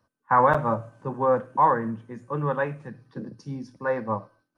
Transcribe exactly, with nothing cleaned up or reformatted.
However, the word "orange" is unrelated to the tea's flavor.